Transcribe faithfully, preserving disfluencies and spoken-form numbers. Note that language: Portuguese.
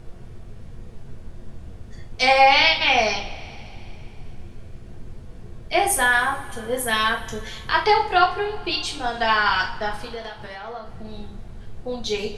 É, exato, exato. Até o próprio impeachment da, da filha da Bella com, com o Jake.